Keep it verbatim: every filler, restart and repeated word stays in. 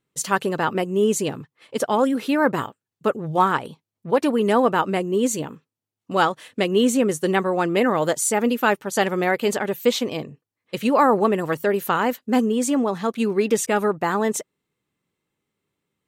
is talking about magnesium. It's all you hear about. But why? What do we know about magnesium? Well, magnesium is the number one mineral that seventy-five percent of Americans are deficient in. If you are a woman over thirty-five, magnesium will help you rediscover balance